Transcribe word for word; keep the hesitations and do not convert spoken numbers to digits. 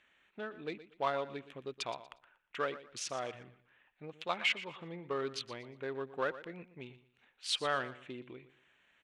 Snert leaped wildly for the top, Drake beside him. In the flash of a hummingbird's wing, they were griping me, swearing feebly.